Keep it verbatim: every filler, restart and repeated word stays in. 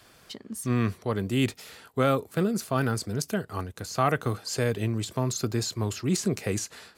Mm, what indeed. Well, Finland's Finance Minister Annika Saarikko said in response to this most recent case